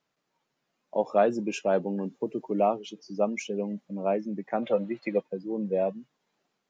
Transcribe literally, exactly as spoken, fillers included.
Auch Reisebeschreibungen und protokollarische Zusammenstellungen von Reisen bekannter und wichtiger Personen werden